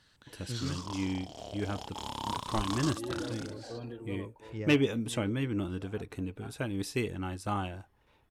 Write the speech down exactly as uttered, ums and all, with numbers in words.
Testament, you you have the, the prime minister. You, yeah. Maybe I'm sorry, maybe not in the Davidic kingdom, but certainly we see it in Isaiah.